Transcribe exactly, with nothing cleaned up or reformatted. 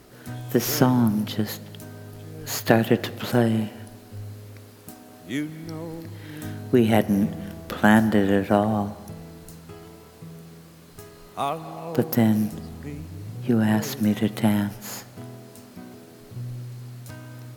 The song just started to play. We hadn't planned it at all. But then you asked me to dance.